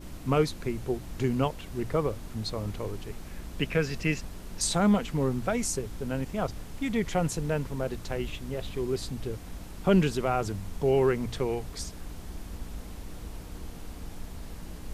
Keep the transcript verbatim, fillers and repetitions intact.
most people do not recover from Scientology because it is so much more invasive than anything else. If you do transcendental meditation, yes, you'll listen to hundreds of hours of boring talks